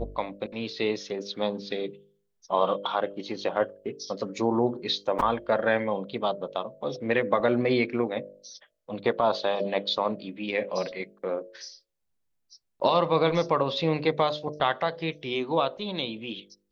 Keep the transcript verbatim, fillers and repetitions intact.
वो कंपनी से, सेल्समैन से और हर किसी से हट के, मतलब जो लोग इस्तेमाल कर रहे हैं मैं उनकी बात बता रहा हूँ। बस मेरे बगल में ही एक लोग हैं, उनके पास है नेक्सॉन ईवी है, और एक और बगल में पड़ोसी उनके पास वो टाटा की टिएगो आती है ना ईवी,